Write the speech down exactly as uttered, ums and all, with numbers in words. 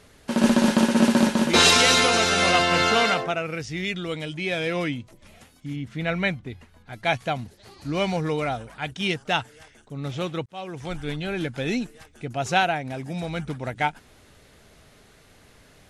Vistiéndome como las personas para recibirlo en el día de hoy. Y finalmente, acá estamos, lo hemos logrado. Aquí está con nosotros Pablo Fuentes, señores. Le pedí que pasara en algún momento por acá